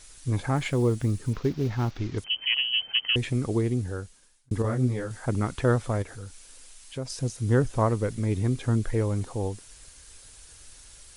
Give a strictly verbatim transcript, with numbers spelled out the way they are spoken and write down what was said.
Natasha would have been completely happy if the situation awaiting her and drawing near had not terrified her, just as the mere thought of it made him turn pale and cold.